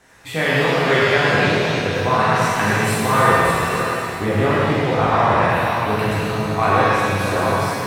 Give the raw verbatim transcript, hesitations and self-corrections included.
Sharing your great journey, advice, and inspiring stories with young people at R A F looking to become pilots themselves.